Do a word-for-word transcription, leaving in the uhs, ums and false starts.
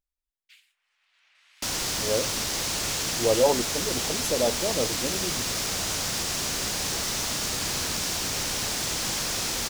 Ouais. Ou alors le premier, le premier ça allait à faire, mais avec bien aimé.